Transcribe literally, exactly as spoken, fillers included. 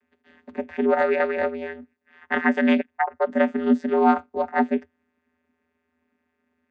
كانت حلوة أوي أوي أوي يعني. أنا حاسة إن هي جت على فترة في النص اللي هو وقفت